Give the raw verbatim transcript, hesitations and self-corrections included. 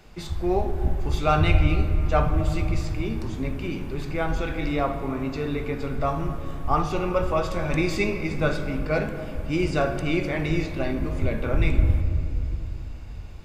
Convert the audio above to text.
इसको फुसलाने की चापलूसी किसकी? उसने की। तो इसके आंसर के लिए आपको मैं नीचे लेके चलता हूँ। आंसर नंबर फर्स्ट है Hari Singh is the speaker, he is a thief and he is trying to flatter Anil.